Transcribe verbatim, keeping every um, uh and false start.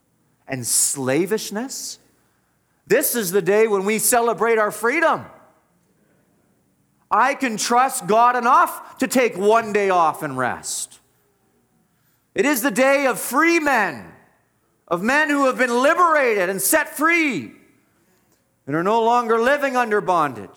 and slavishness. This is the day when we celebrate our freedom. I can trust God enough to take one day off and rest. It is the day of free men, of men who have been liberated and set free and are no longer living under bondage.